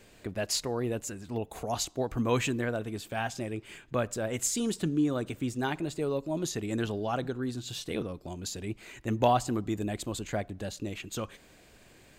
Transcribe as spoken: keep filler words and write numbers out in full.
of that story. That's a little cross-sport promotion there that I think is fascinating. But uh, it seems to me like if he's not going to stay with Oklahoma City, and there's a lot of good reasons to stay with Oklahoma City, then Boston would be the next most attractive destination. So